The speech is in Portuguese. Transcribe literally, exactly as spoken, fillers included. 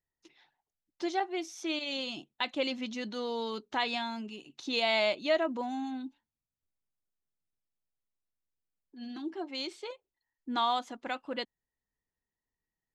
Tu já visse aquele vídeo do Taeyang que é Yorobun? Nunca visse? Nossa, procura.